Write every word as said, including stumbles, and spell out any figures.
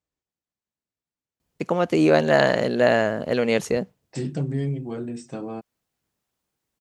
¿Y cómo te iba en la, en la, en la universidad? Sí, también igual estaba.